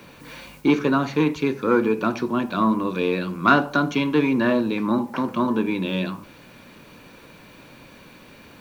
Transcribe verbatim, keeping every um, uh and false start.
Il frélanché feu de temps printemps nos vers, ma tantine de Vinelle et mon tonton de Vinaire.